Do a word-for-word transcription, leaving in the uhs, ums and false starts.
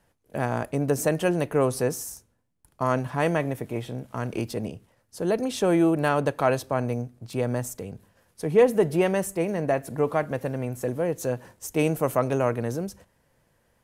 uh, in the central necrosis on high magnification on H and E. So let me show you now the corresponding G M S stain. So here's the G M S stain, and that's Grocott methenamine silver. It's a stain for fungal organisms.